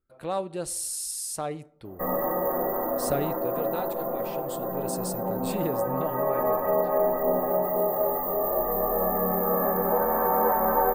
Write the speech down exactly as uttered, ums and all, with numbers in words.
Cláudia Saito. Saito, é verdade que a paixão só dura sessenta dias? Não, não é verdade.